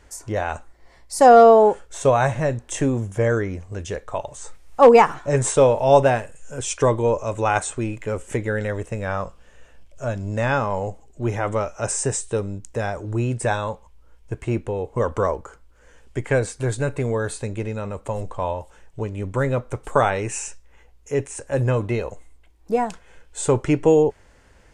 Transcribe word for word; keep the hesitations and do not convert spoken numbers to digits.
Yeah. So. So I had two very legit calls. Oh, yeah. And so all that struggle of last week of figuring everything out, uh, now we have a, a system that weeds out the people who are broke. Because there's nothing worse than getting on a phone call when you bring up the price, it's a no deal. Yeah. So people